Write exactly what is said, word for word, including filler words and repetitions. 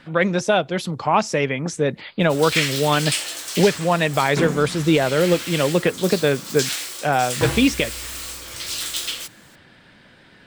bring this up. There's some cost savings that, you know, working one with one advisor versus the other. Look, you know, look at, look at the, the, uh, the fee schedule.